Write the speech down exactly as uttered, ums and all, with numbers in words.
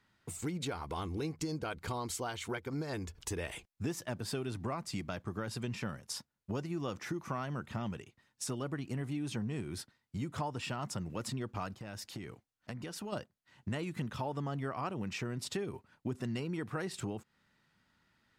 Free job on linkedin.com slash recommend today. This episode is brought to you by Progressive Insurance. Whether you love true crime or comedy, celebrity interviews or news, you call the shots on what's in your podcast queue. And guess what? Now you can call them on your auto insurance too with the Name Your Price tool.